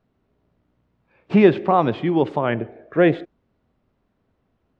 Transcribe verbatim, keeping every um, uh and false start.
He has promised you will find grace.